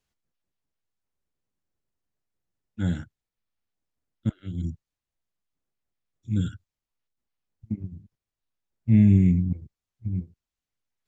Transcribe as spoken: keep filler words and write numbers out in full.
네. 음, 음, 네. 음, 음, 음.